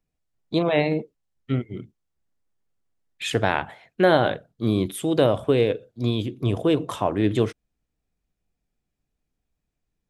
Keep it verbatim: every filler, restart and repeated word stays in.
因为嗯。是吧？那你租的会，你你会考虑就是